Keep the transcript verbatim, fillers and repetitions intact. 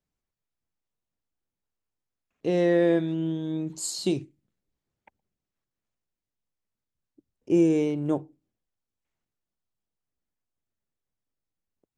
Em, sí. Eh, no.